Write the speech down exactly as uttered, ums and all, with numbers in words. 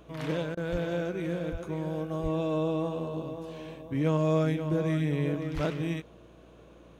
غير يكون بياين بريم بدي